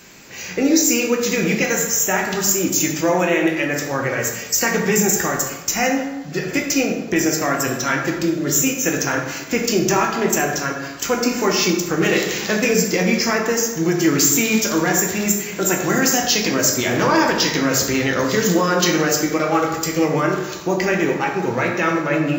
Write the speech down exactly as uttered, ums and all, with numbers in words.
And you see what you do. You get this stack of receipts, you throw it in, and it's organized. Stack of business cards, ten, fifteen business cards at a time, fifteen receipts at a time, fifteen documents at a time, twenty-four sheets per minute. And the thing is, have you tried this with your receipts or recipes? It's like, where is that chicken recipe? I know I have a chicken recipe in here. Oh, here's one chicken recipe, but I want a particular one. What can I do? I can go right down to my